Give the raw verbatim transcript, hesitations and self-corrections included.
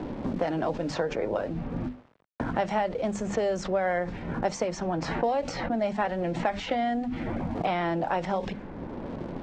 than an open surgery would. I've had instances where I've saved someone's foot when they've had an infection, and I've helped